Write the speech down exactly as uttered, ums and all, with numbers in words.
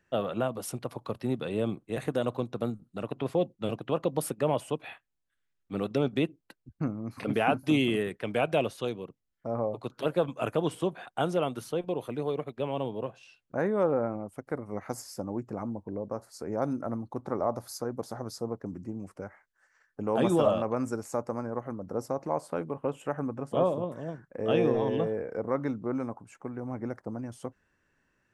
آه، لا بس انت فكرتني بايام يا اخي. ده انا كنت بن... ده انا كنت بفوت ده انا كنت بركب باص الجامعه الصبح من قدام البيت. كان بيعدي كان بيعدي على السايبر. اه، فكنت اركب اركبه الصبح، انزل عند السايبر واخليه هو يروح الجامعه وانا ما بروحش. ايوه، انا فاكر حاسس ثانويتي العامه كلها ضاعت في السايبر، يعني انا من كتر القعده في السايبر صاحب السايبر كان بيديني المفتاح. اللي هو مثلا ايوه. انا بنزل الساعه تمانية اروح المدرسه، هطلع على السايبر خلاص مش رايح اه المدرسه اصلا. اه اه ايوه، آه والله. إيه الراجل بيقول لي انا كنت كل يوم هاجي لك تمانية الصبح